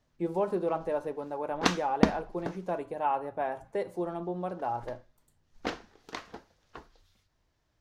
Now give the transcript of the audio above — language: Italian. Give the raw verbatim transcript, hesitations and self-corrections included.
Più volte durante la seconda guerra mondiale alcune città dichiarate aperte furono bombardate.